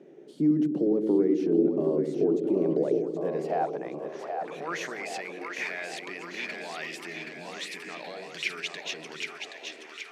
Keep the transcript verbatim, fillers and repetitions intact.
huge proliferation of sports gambling that is happening. Horse racing has been legalized in most, if not all, of the jurisdictions.